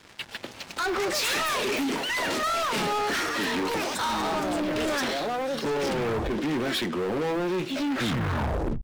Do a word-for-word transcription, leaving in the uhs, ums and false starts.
Uncle Chad! Oh, could you actually grow already?